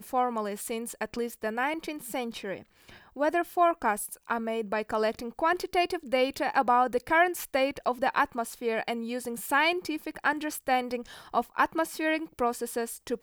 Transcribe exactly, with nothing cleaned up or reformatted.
formally since at least the nineteenth century. Weather forecasts are made by collecting quantitative data about the current state of the atmosphere and using scientific understanding of atmospheric processes to